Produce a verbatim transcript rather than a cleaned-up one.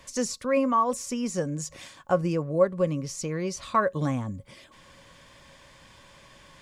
to stream all seasons of the award-winning series Heartland.